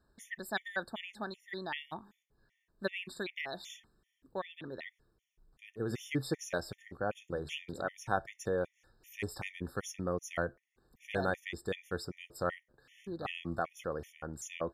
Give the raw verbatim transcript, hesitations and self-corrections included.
December of twenty twenty-three now, the Main Street Fish. We're going to be there. It was a huge success, so congratulations. I was happy to FaceTime for some Mozart, and I faced it for some Mozart. Um, that was really fun, so